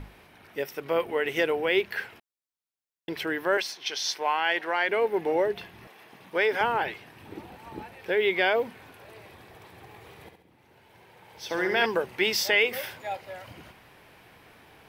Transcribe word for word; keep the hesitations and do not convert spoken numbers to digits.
If the boat were to hit a wake, to reverse, just slide right overboard. Wave high. There you go. So remember, be safe.